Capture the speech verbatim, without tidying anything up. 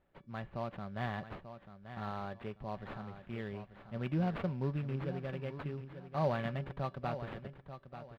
my thoughts on that. Uh, Jake Paul versus Tommy Fury. And we do have some movie news that we gotta get to. Oh, and I meant to talk about this.